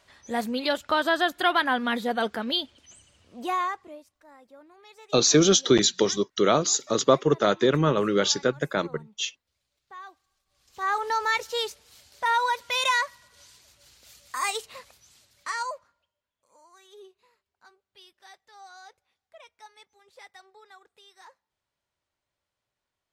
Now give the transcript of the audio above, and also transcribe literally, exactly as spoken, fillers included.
Les millors coses es troben al marge del camí. Ja, però és que jo només he dit... Els seus estudis postdoctorals els va portar a terme a la Universitat de Cambridge. Pau, Pau, no marxis! Pau, espera! Ai, au! Ui, em pica tot. Crec que m'he punxat amb una ortiga.